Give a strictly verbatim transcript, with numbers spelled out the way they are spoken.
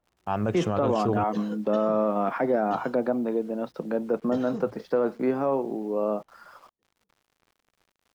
ما عندكش اكيد مجال طبعا يا شغل؟ عم، ده حاجه حاجه جامده جدا يا اسطى، بجد اتمنى انت تشتغل فيها و...